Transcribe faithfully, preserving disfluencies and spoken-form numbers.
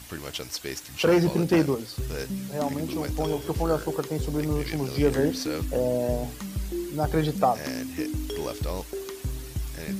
pretty much on space to três e trinta e dois. Realmente o, pão, o que o Pão de Açúcar tem subido nos últimos dias aí so. é inacreditável. And hit the left alt. And